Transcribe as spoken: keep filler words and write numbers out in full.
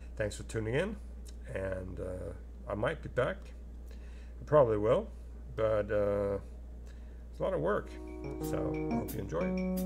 Thanks for tuning in, and uh, I might be back. I probably will, but uh, it's a lot of work, so I hope you enjoy it.